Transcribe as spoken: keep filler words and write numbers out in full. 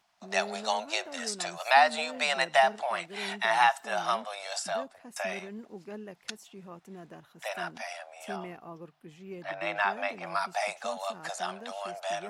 that we're going to give this to. Imagine you being at that point and have to humble yourself and say, they're not paying me, yo. And they're not making my pay go up because I'm doing better.